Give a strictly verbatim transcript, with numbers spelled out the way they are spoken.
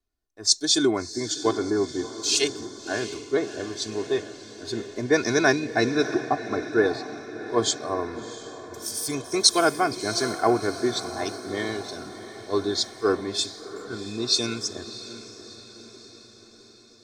especially when things got a little bit shaky. I had to pray every single day. I said- And then, and then I, I needed to up my prayers because um, thing, things got advanced. You understand me? I would have these nightmares and all these permission, permissions and